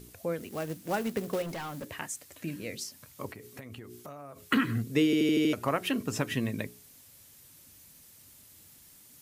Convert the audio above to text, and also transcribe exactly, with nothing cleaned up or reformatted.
poorly? Why we, why we've been going down the past few years? Okay, thank you. Uh, the corruption perception index